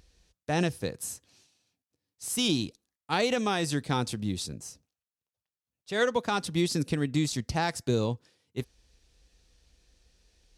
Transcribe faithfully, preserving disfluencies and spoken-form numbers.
benefits. C, itemize your contributions. Charitable contributions can reduce your tax bill if